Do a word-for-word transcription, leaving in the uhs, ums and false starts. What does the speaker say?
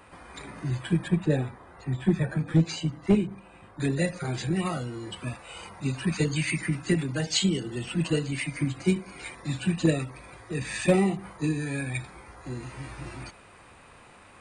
Toute, toute, la, toute la complexité de l'être en général, de toute la difficulté de bâtir, de toute la difficulté, de toute la fin... Euh, euh,